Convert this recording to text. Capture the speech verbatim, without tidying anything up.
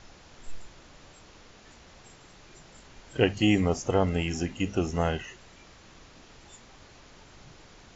Какие иностранные языки ты знаешь?